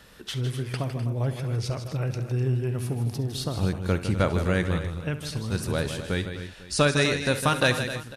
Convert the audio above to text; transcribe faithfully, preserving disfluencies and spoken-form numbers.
Actually, every club in Waikato has updated their uniforms also. Oh, they've got to keep up with Raglan. Absolutely. That's the way it should be. So the, the fun day for